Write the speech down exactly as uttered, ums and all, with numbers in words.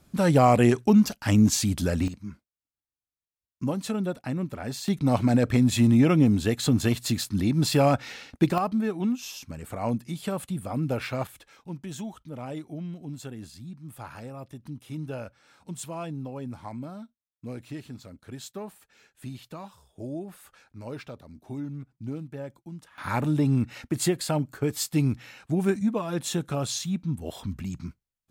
Wanderjahre und Einsiedlerleben. neunzehnhunderteinunddreißig, nach meiner Pensionierung im sechsundsechzigsten Lebensjahr, begaben wir uns, meine Frau und ich, auf die Wanderschaft und besuchten reihum unsere sieben verheirateten Kinder, und zwar in Neuenhammer, Neukirchen Sankt Christoph, Viechtach, Hof, Neustadt am Kulm, Nürnberg und Harling, Bezirksamt Kötzting, wo wir überall circa sieben Wochen blieben.